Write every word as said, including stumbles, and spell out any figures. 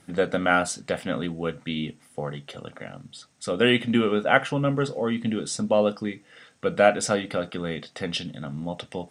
that the mass definitely would be forty kilograms. So there you can do it with actual numbers, or you can do it symbolically, but that is how you calculate tension in a multiple